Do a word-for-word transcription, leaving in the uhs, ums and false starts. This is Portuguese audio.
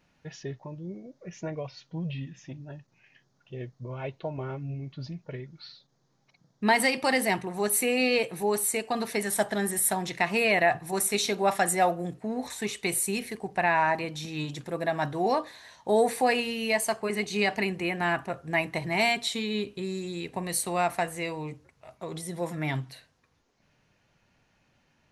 vai ser quando esse negócio explodir, assim, né? Porque vai tomar muitos empregos. Mas aí, por exemplo, você, você quando fez essa transição de carreira, você chegou a fazer algum curso específico para a área de, de programador? Ou foi essa coisa de aprender na, na internet e começou a fazer o, o desenvolvimento?